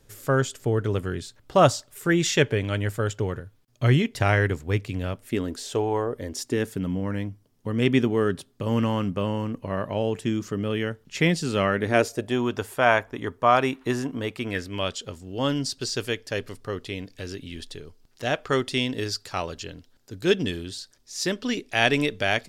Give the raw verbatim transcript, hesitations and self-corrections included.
first four deliveries, plus free shipping on your first order. Are you tired of waking up feeling sore and stiff in the morning? Or maybe the words bone on bone are all too familiar? Chances are it has to do with the fact that your body isn't making as much of one specific type of protein as it used to. That protein is collagen. The good news, simply adding it back